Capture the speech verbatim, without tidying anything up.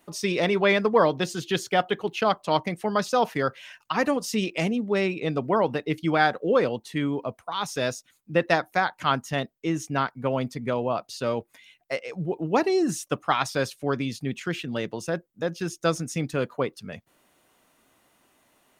see any way in the world. This is just Skeptical Chuck talking for myself here. I don't see any way in the world that if you add oil to a process that that fat content is not going to go up. So uh, w- what is the process for these nutrition labels? That, that just doesn't seem to equate to me.